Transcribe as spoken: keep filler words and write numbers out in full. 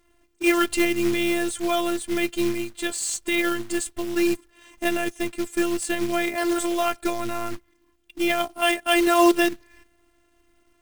irritating me as well as making me just stare in disbelief, and I think you'll feel the same way, and there's a lot going on. Yeah, I, I know that